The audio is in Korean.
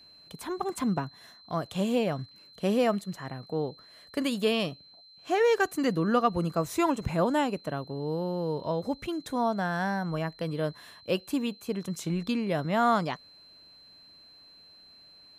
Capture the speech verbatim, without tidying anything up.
찬방찬방. 어, 개헤엄. 개헤엄 좀 잘하고. 근데 이게 해외 같은 데 놀러가 보니까 수영을 좀 배워놔야겠더라고. 어, 호핑 투어나 뭐 약간 이런 액티비티를 좀 즐기려면 약